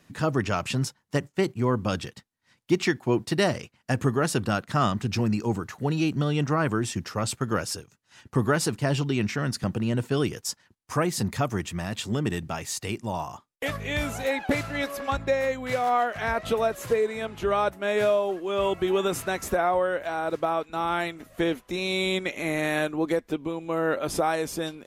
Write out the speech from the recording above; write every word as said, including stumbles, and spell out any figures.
Coverage options that fit your budget. Get your quote today at Progressive dot com to join the over twenty-eight million drivers who trust Progressive. Progressive Casualty Insurance Company and Affiliates. Price and coverage match limited by state law. It is a Patriots Monday. We are at Gillette Stadium. Gerard Mayo will be with us next hour at about nine fifteen, and we'll get to Boomer Esiason